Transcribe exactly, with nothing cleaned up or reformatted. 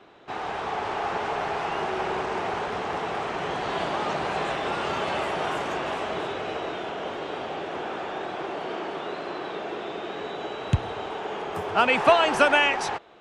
And he finds the net.